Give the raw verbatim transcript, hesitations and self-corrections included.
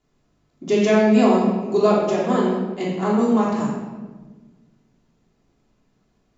Jajangmyeon Gulab Jamun and Alu Matar